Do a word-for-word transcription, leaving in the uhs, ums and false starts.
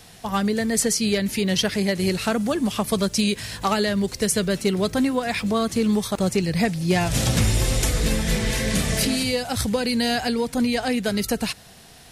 عاملا أساسيا في نجاح هذه الحرب والمحافظة على مكتسبات الوطن وإحباط المخططات الإرهابية. في أخبارنا الوطنية أيضا افتتح